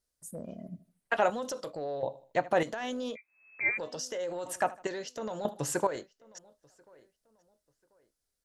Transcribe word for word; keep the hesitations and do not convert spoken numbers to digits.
ですね。だからもうちょっとこう、やっぱり第二言語として英語を使ってる人のもっとすごい